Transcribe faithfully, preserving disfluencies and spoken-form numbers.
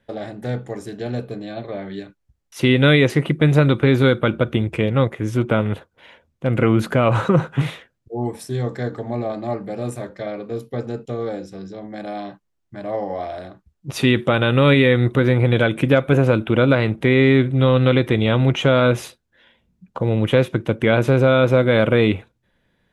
A la gente de por sí ya le tenía rabia. Sí, no, y es que aquí pensando, pues eso de Palpatine, que no, que es eso tan, tan rebuscado. Uf, sí, o qué, ¿cómo lo van a volver a sacar después de todo eso? Eso mera, mera bobada. Sí, pana, no, y em, pues en general que ya pues a esas alturas la gente no, no le tenía muchas, como muchas expectativas a esa saga de Rey.